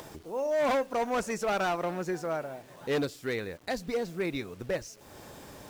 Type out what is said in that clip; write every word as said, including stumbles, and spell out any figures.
Oh, promosi suara, promosi suara. In Australia, S B S Radio, the best.